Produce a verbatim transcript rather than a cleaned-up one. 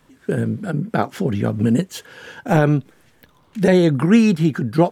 um, about forty odd minutes. Um, they agreed he could drop